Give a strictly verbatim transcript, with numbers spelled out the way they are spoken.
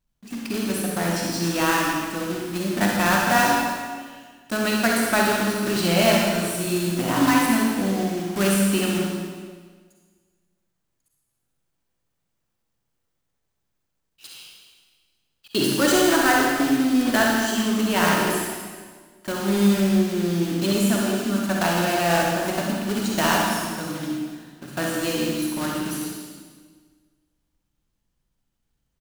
Incrível essa parte de I A, então eu vim para cá para também participar de alguns projetos e ganhar mais, né, com, com esse tema. E hoje eu trabalho com dados imobiliários, então inicialmente meu trabalho era fazer captura de dados, então eu fazia os códigos